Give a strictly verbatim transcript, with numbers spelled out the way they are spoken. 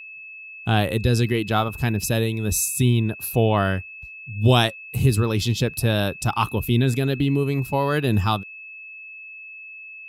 uh, it does a great job of kind of setting the scene for what his relationship to, to Awkwafina is going to be moving forward and how